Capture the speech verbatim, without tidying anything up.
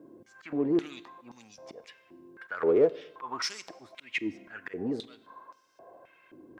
стимулирует иммунитет. Второе – повышает устойчивость организма